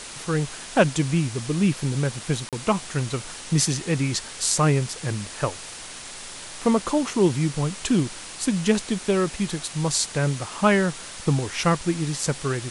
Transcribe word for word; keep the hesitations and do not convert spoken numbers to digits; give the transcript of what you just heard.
offering had to be the belief in the metaphysical doctrines of Missus Eddy's Science and Health. From a cultural viewpoint, too, suggestive therapeutics must stand the higher, the more sharply it is separated